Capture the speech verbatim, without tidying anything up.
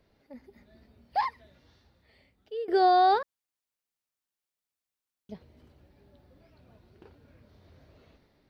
কি গো